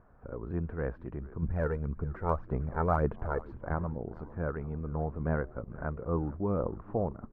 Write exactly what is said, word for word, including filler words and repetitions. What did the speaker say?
I was interested in comparing and contrasting allied types of animals occurring in the North American and Old World fauna.